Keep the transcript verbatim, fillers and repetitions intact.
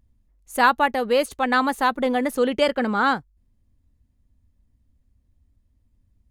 சாப்பாட்ட வேஸ்ட் பண்ணாம சாப்பிடுங்கன்னு சொல்லிட்டே இருக்கணுமா?